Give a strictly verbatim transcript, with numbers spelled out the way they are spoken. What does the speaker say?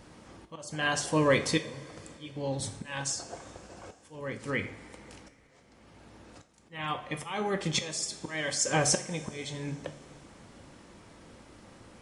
plus mass flow rate two equals mass flow rate three. Now, if I were to just write our uh, second equation,